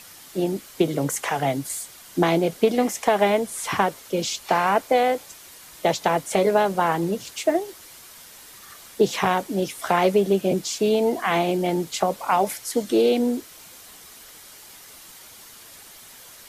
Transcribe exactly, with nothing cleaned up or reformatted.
in Bildungskarenz. Meine Bildungskarenz hat gestartet, der Start selber war nicht schön. Ich habe mich freiwillig entschieden, einen Job aufzugeben.